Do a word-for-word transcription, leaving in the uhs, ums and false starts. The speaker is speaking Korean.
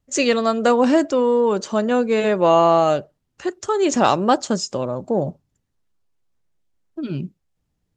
일찍 일어난다고 해도 저녁에 막 패턴이 잘 안 맞춰지더라고. 음.